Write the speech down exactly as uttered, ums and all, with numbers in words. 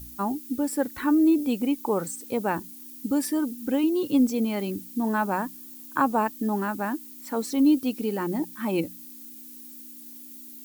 बोसोरथामनि degree क'र्स एबा बोसोरब्रैनि engineering नङाबा आबाद नङाबा सावस्रिनि डिग्री लानो हायो।